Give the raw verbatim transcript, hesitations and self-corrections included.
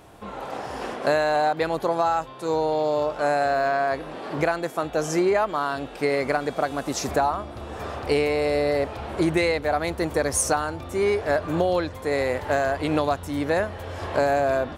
Eh, abbiamo trovato eh, grande fantasia ma anche grande pragmaticità e idee veramente interessanti, eh, molte eh, innovative. Eh,